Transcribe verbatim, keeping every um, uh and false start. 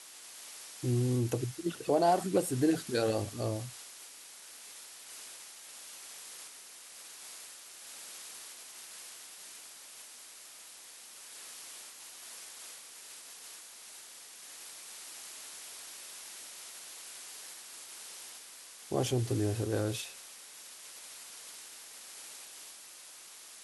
امم طب اديني اخت- وانا عارفه بس اديني اختيارات اه. واشنطن يا باشا.